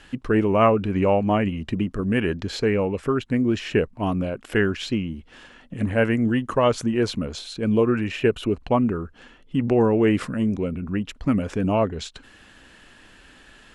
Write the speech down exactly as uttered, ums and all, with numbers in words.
He prayed aloud to the Almighty to be permitted to sail the first English ship on that fair sea, and having recrossed the isthmus and loaded his ships with plunder, he bore away for England and reached Plymouth in August.